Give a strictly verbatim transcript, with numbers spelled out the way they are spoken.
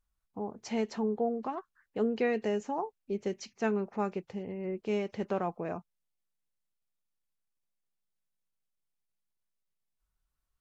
어, 제 전공과 연결돼서 이제 직장을 구하게 되게 되더라고요.